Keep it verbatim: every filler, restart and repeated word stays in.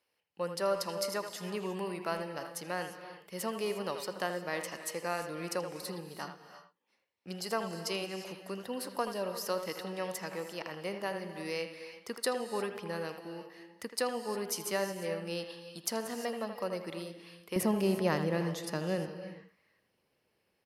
먼저 정치적 중립 의무 위반은 맞지만 대선 개입은 없었다는 말 자체가 논리적 모순입니다. 민주당 문재인은 국군 통수권자로서 대통령 자격이 안 된다는 류의 특정 후보를 비난하고 특정 후보를 지지하는 내용의 이천삼백만 건의 글이 대선 개입이 아니라는 주장은